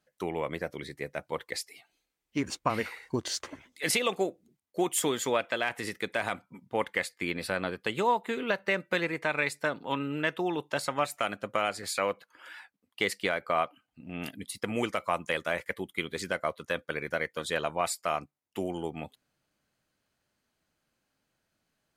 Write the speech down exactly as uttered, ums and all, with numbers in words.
Tervetuloa, mitä tulisi tietää podcastiin. Kiitos paljon kutsusta. Silloin kun kutsuin sinua, että lähtisitkö tähän podcastiin, niin sanoit, että joo, kyllä temppeliritareista on ne tullut tässä vastaan, että pääasiassa olet keskiaikaa mm, nyt sitten muilta kanteilta ehkä tutkinut ja sitä kautta temppeliritarit on siellä vastaan tullut, mutta